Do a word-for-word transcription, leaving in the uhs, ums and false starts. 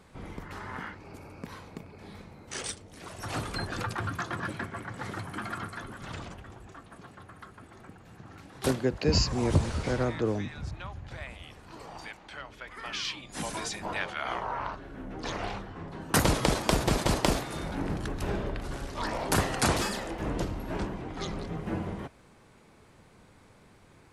ТГТ Смирных, аэродром.